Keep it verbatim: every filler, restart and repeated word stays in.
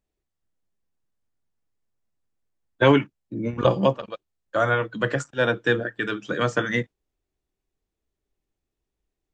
لو ملخبطه بقى، يعني انا بكسل ارتبها كده، بتلاقي مثلا ايه.